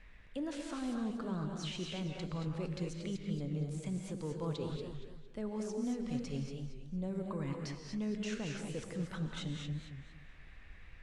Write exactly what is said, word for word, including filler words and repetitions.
In the final glance she bent upon Victor's beaten and insensible body, there was no pity, no regret, no trace of compunction.